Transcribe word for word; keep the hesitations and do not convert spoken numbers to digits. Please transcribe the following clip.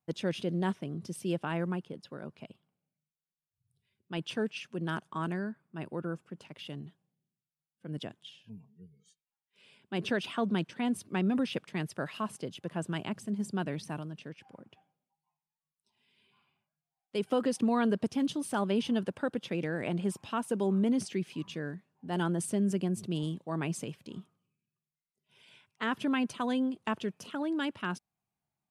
The church did nothing to see if I or my kids were okay. My church would not honor my order of protection from the judge. Oh my goodness. My church held my trans- my membership transfer hostage because my ex and his mother sat on the church board. They focused more on the potential salvation of the perpetrator and his possible ministry future than on the sins against me or my safety. After my telling, after telling my pastor